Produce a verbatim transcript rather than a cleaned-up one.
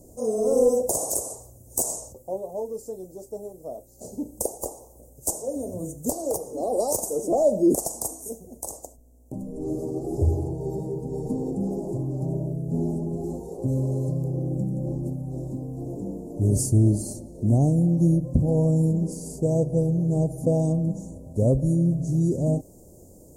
Hold, hold the singing, just the hand claps. Singing was good. I like this. Thank you. This is ninety point seven F M W G X.